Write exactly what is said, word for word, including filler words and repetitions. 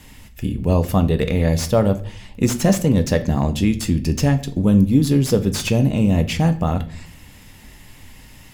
The well-funded A I startup is testing a technology to detect when users of its Gen A I chatbot